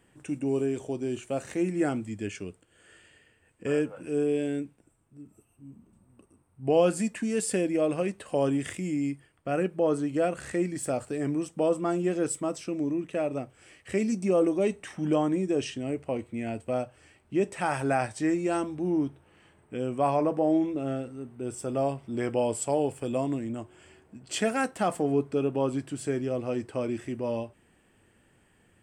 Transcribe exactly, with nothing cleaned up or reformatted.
تو دوره خودش و خیلی هم دیده شد. اه اه بازی توی سریال های تاریخی برای بازیگر خیلی سخته. امروز باز من یه قسمتش رو مرور کردم، خیلی دیالوگای طولانی داشتین های پاکنیت و یه ته لهجه‌ای هم بود و حالا با اون به اصطلاح لباس ها و فلان و اینا. چقدر تفاوت داره بازی تو سریال های تاریخی با